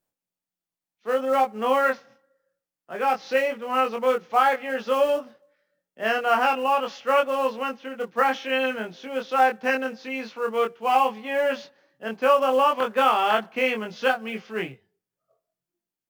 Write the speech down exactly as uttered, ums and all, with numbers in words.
Further up north, I got saved when I was about five years old, and I had a lot of struggles, went through depression and suicide tendencies for about twelve years, until the love of God came and set me free.